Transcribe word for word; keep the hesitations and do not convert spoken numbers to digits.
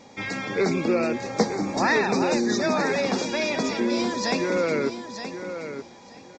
Isn't that? Wow, that sure is fancy music. Yes.